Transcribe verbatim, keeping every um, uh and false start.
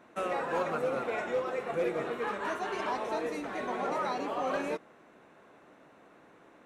बहुत मजेदार, very good. जैसा कि एक्शन सीन के बहुत ही तारीफ हो रही है।